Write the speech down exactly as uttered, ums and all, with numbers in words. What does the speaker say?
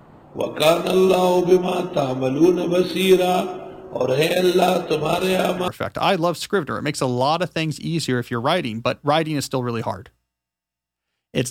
वकान अल्लाहु बिमा तामलून बसीरा, और है अल्लाह तुम्हारे अमाल। Perfect. I love Scrivener. It makes a lot of things easier if you're writing, but writing is still really hard. It's